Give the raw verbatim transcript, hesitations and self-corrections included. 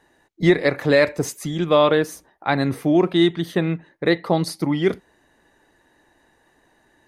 Ihr erklärtes Ziel war es, einen vorgeblichen rekonstruierten